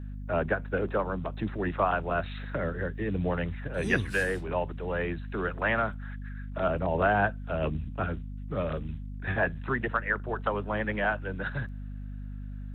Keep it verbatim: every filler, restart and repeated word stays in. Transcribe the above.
Uh, got to the hotel room about two forty-five last or in the morning uh, yesterday with all the delays through Atlanta uh, and all that. Um, I um, had three different airports I was landing at, and